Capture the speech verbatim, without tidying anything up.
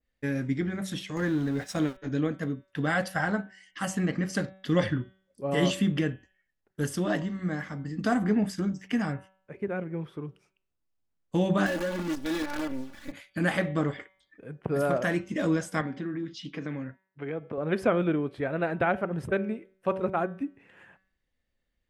بيجيب لي نفس الشعور اللي بيحصل لك ده، اللي هو انت بتبقى قاعد في عالم حاسس انك نفسك تروح له تعيش اه. فيه بجد. بس هو قديم حبتين. تعرف جيم اوف ثرونز؟ كده عارف. اكيد عارف جيم اوف ثرونز. هو بقى ده بالنسبه لي العالم انا احب اروح له. انت اتفرجت عليه كتير قوي يا اسطى، عملت له ريوتشي كذا مره. بجد انا نفسي اعمل له ريوتش، يعني انا انت عارف انا مستني فتره تعدي